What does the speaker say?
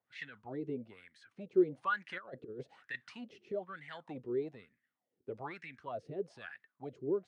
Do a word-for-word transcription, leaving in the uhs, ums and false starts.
of breathing games featuring fun characters that teach children healthy breathing. The Breathing Plus headset, which works